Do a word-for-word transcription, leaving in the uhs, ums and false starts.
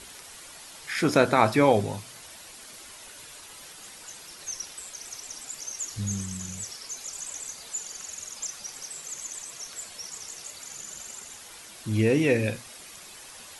是在大叫吗？嗯。爷爷